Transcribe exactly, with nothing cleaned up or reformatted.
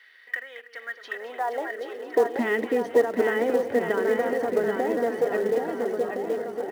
एक चम्मच चीनी डालें और फेंट के इसको फैलाएं। उसके दानेदार सा बनता है जैसे अंडे जैसे अंडे